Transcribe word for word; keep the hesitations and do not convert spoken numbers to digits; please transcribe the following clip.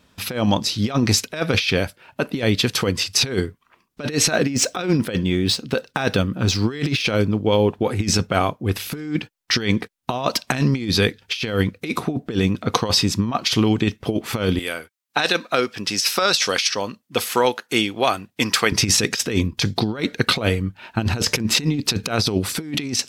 Fairmont's youngest ever chef at the age of twenty-two. But it's at his own venues that Adam has really shown the world what he's about, with food, drink, art and music sharing equal billing across his much-lauded portfolio. Adam opened his first restaurant, The Frog E one, in twenty sixteen to great acclaim and has continued to dazzle foodies